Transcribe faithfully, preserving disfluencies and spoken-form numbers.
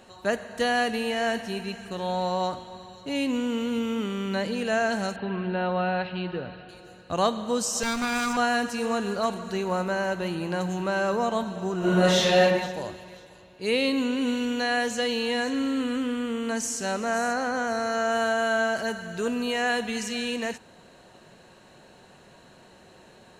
فالتاليات ذكرا إن إلهكم لواحد رب السماوات والأرض وما بينهما ورب المشارق إنا زينا السماء الدنيا بزينة